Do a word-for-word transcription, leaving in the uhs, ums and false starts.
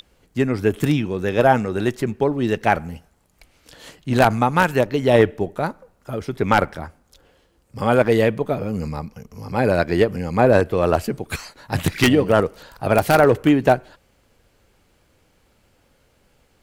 llenos de trigo, de grano, de leche en polvo y de carne. Y las mamás de aquella época, claro, eso te marca. Mamá de aquella época, mi mamá, mi mamá era de aquella, mi mamá era de todas las épocas, antes que yo, claro. Abrazar a los pibes y tal.